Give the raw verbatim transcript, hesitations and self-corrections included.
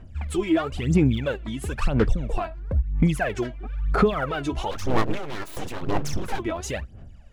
足以让田径迷们一次看个痛快。预赛中，科尔曼就跑出了六秒四九的出色表现。